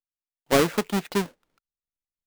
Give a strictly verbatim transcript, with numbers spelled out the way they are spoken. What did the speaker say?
Røgforgiftet